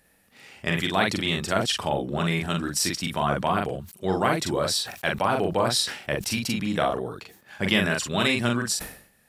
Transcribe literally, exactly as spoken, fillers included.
And if you'd like to be in touch, call one eight hundred sixty-five Bible or write to us at Bible Bus at T T B dot org. Again, that's one eight hundred